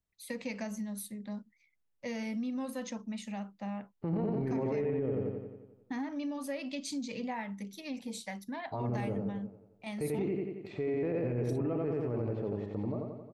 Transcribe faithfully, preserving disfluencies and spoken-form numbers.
Söke gazinosuydu. Ee, Mimoza çok meşhur hatta Hı hı, Mimoza'yı kafe. biliyorum. Hı hı, Mimoza'yı geçince ilerideki ilk işletme oradaydım ben Anladım. en son. Peki şeyde e, Urla Festivali'nde çalıştın mı?